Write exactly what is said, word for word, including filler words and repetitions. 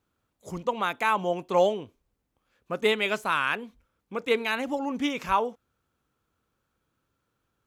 คุณต้องมาเก้าโมงตรงมาเตรียมเอกสารมาเตรียมงานให้พวกรุ่นพี่เขา